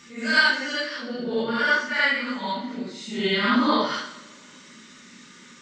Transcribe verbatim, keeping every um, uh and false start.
你知道，其实我我我当时在那个黄浦区，然后